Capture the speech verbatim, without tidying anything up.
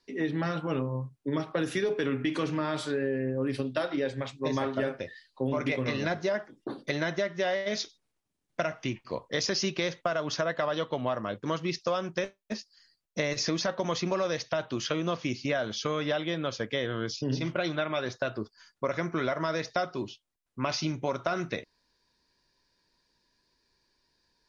es más, bueno, más parecido, pero el pico es más eh, horizontal y ya es más normal. Ya con un Porque pico el Nadjak, el Nadjak ya es práctico. Ese sí que es para usar a caballo como arma. El que hemos visto antes eh, se usa como símbolo de estatus. Soy un oficial, soy alguien no sé qué. Sí. Siempre hay un arma de estatus. Por ejemplo, el arma de estatus más importante